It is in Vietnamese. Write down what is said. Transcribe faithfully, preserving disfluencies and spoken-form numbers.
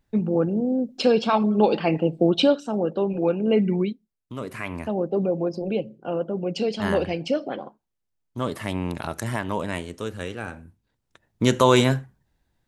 Tôi muốn chơi trong nội thành thành phố trước, xong rồi tôi muốn lên núi, Nội thành à? xong rồi tôi mới muốn xuống biển. Ờ, tôi muốn chơi trong nội À, thành trước bạn ạ. nội thành ở cái Hà Nội này thì tôi thấy là như tôi nhá,